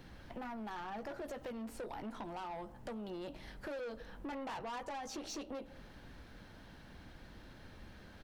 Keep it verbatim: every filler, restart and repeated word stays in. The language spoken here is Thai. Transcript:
นำนะก็คือจะเป็นสวนของเราตรงนี้คือมันแบบว่าจะชิคๆนิด